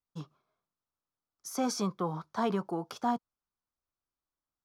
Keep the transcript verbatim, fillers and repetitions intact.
精神と体力を鍛え